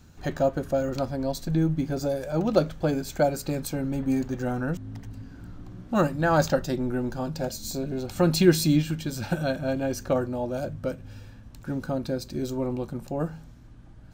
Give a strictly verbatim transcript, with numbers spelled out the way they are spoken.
pick up if there was nothing else to do, because I, I would like to play the Stratus Dancer and maybe the Drowners. Alright, now I start taking Grim Contests. So there's a Frontier Siege, which is a, a nice card and all that, but Grim Contest is what I'm looking for.